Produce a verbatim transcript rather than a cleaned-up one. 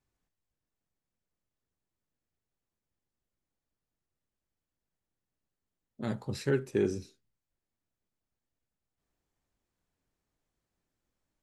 Ah, com certeza.